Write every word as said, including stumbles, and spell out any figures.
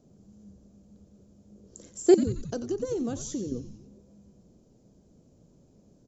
салют отгадай машину